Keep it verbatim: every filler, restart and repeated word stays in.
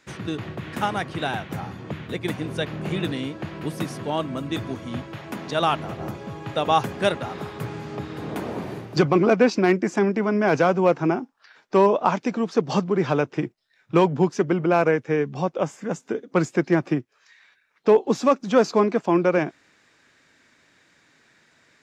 खाना खिलाया था, लेकिन हिंसक भीड़ ने उस इस्कॉन मंदिर को ही जला डाला, तबाह कर डाला। जब बांग्लादेश उन्नीस सौ इकहत्तर में आजाद हुआ था ना, तो आर्थिक रूप से बहुत बुरी हालत थी, लोग भूख से बिलबिला रहे थे, बहुत अस्त व्यस्त परिस्थितियां थी। तो उस वक्त जो इस्कॉन के फाउंडर हैं